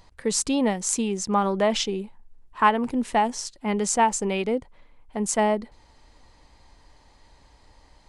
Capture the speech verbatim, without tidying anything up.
Christina seized Monaldeschi, had him confessed and assassinated, and said,